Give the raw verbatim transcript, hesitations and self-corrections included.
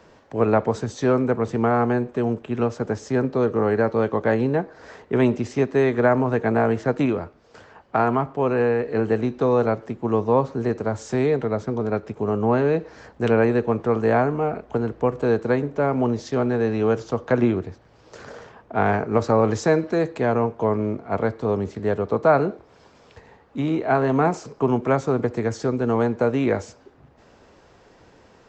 por la posesión de aproximadamente un kilo setecientos de clorhidrato de cocaína y veintisiete gramos de cannabis sativa. Además, por el delito del artículo dos, letra C, en relación con el artículo nueve de la Ley de Control de Armas, con el porte de treinta municiones de diversos calibres. Uh, los adolescentes quedaron con arresto domiciliario total y además con un plazo de investigación de noventa días.